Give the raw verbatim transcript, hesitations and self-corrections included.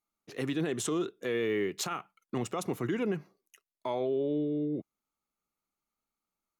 at vi i den her episode øh, tager nogle spørgsmål fra lytterne, og